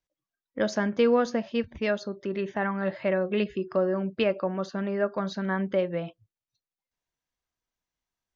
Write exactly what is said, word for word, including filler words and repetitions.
Los antiguos egipcios utilizaron el jeroglífico de un pie como sonido consonante b.